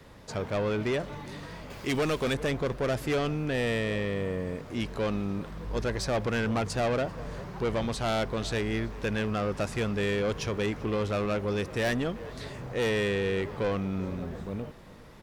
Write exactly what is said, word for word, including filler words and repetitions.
al cabo del día. Y bueno, con esta incorporación eh, y con otra que se va a poner en marcha ahora, pues vamos a conseguir tener una dotación de ocho vehículos a lo largo de este año, eh, con bueno